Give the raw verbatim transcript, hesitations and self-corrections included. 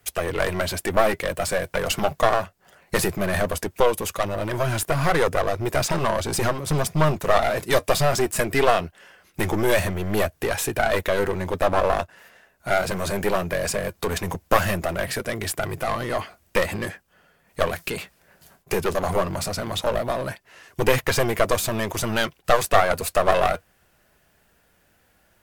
puolustajille ilmeisesti vaikeaa se, että jos mokaa ja sitten menee helposti puolustuskannalla, niin voihan sitä harjoitella, että mitä sanoo. Siis ihan semmoista mantraa, että jotta saa sitten sen tilan niin kuin myöhemmin miettiä sitä, eikä joudu niin kuin tavallaan ää, semmoiseen tilanteeseen, että tulisi niin kuin pahentaneeksi jotenkin sitä, mitä on jo tehnyt jollekin tietyllä tavalla huonommassa asemassa olevalle. Mutta ehkä se, mikä tuossa on niin kuin semmoinen tausta-ajatus tavallaan, että